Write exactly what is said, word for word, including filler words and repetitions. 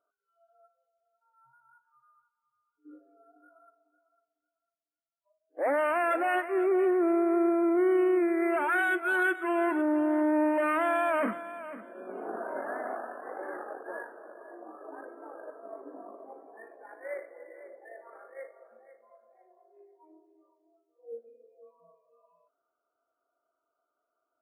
قال إني عبد الله